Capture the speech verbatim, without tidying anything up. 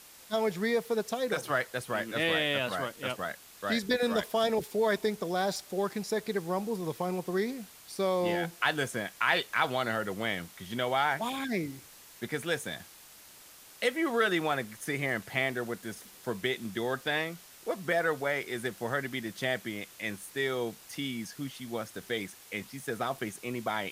challenge Rhea for the title. That's right. That's right. That's yeah, right. Yeah, that's, that's right. right. That's yep. right. Right. She's been in right. the final four, I think, the last four consecutive Rumbles or the final three. So yeah, I listen. I I wanted her to win because you know why? Why? Because listen, if you really want to sit here and pander with this Forbidden Door thing, what better way is it for her to be the champion and still tease who she wants to face? And she says, "I'll face anybody,